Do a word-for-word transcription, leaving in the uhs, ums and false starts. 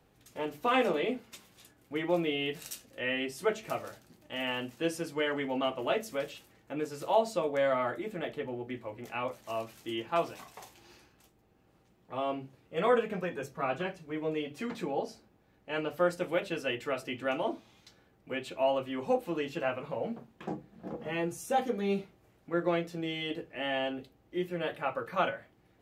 And finally, we will need a switch cover. And this is where we will mount the light switch, and this is also where our Ethernet cable will be poking out of the housing. Um, in order to complete this project, we will need two tools, and the first of which is a trusty Dremel, which all of you hopefully should have at home. And secondly, we're going to need an Ethernet copper cutter.